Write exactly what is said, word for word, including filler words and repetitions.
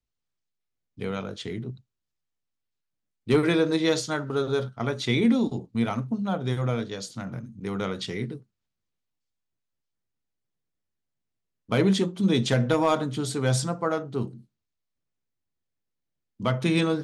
దేవుడు అలా చేయడు. దేవుడు ఇలా ఎందుకు చేస్తున్నాడు బ్రదర్? అలా చేయడు. మీరు అనుకుంటున్నారు దేవుడు అలా చేస్తున్నాడు అని. దేవుడు అలా చేయడు. బైబిల్ చెప్తుంది చెడ్డవారిని చూసి వ్యసనపడద్దు, భక్తిహీనులు